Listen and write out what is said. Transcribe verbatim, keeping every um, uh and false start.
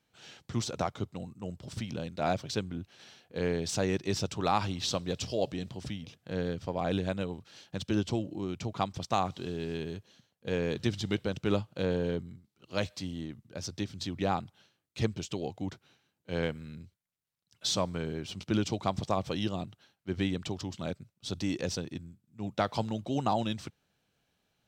Plus at der er købt nogle, nogle profiler ind. Der er for eksempel øh, Sayed Essatolahi, som jeg tror bliver en profil øh, for Vejle. Han er jo han spillede to, øh, to kampe fra start. Øh, øh, defensiv midtbanespiller. Øh, rigtig, altså defensivt jern. Kæmpe stor gut. Øh, som, øh, som spillede to kampe fra start for Iran ved V M to tusind atten. Så det altså en, nu, der er kommet nogle gode navne ind for